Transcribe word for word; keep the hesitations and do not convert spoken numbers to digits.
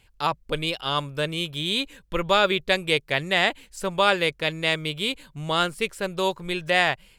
अपनी आमदनी गी प्रभावी ढंगै कन्नै संभालने कन्नै मिगी मानसिक संदोख मिलदा ऐ।